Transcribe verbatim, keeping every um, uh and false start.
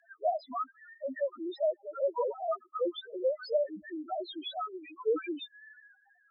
last month. And companies like Lenovo have posted a nicer salary increases.